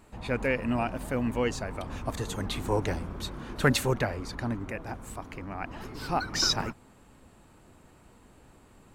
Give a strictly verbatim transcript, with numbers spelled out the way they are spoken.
Should I do it in like a film voiceover? After twenty-four games, twenty-four days, I can't even get that fucking right. Fuck's sake.